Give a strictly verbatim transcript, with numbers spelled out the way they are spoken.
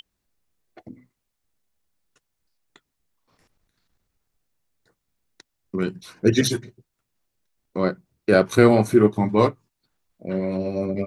Oui. Et, qu'est-ce- ouais. Et après, on fait le combat.